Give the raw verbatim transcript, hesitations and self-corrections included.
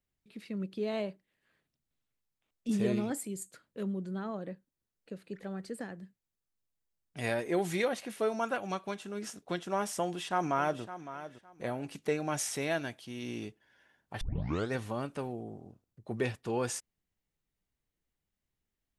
que filme que é, e eu não Sei. assisto. Eu mudo na hora, que eu fiquei traumatizada. É, eu vi, eu acho que foi uma, da- uma continui- continuação do Chamado. É um que tem uma cena que a levanta o, o cobertor